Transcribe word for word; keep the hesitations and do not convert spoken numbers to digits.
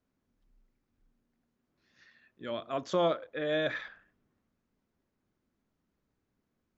Ja, alltså... Eh...